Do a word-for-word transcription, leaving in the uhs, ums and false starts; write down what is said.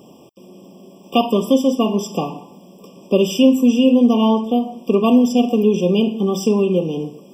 Cap dels dos es va buscar. Pareixien fugir l'un de l'altre, trobant un cert alleujament en el seu aïllament.